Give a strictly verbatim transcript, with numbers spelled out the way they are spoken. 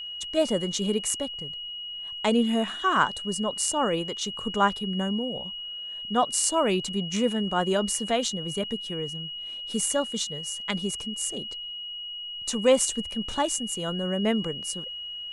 better than she had expected, and in her heart was not sorry that she could like him no more, not sorry to be driven by the observation of his epicurism, his selfishness, and his conceit, to rest with complacency on the remembrance of